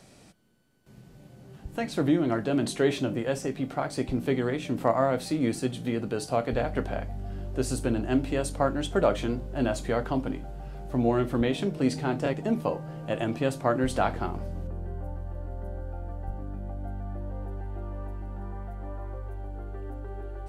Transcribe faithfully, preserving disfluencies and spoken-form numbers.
Thanks for viewing our demonstration of the S A P proxy configuration for R F C usage via the BizTalk Adapter Pack. This has been an M P S Partners production and S P R company. For more information, please contact info at m p s partners dot com.